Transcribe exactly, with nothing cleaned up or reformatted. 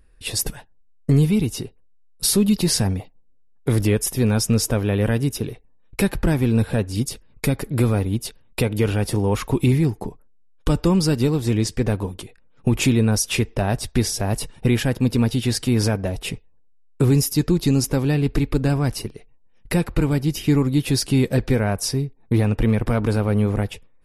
Не верите? Судите сами. В детстве нас наставляли родители. Как правильно ходить, как говорить, как держать ложку и вилку. Потом за дело взялись педагоги. Учили нас читать, писать, решать математические задачи. В институте наставляли преподаватели. Как проводить хирургические операции, я, например, по образованию врач,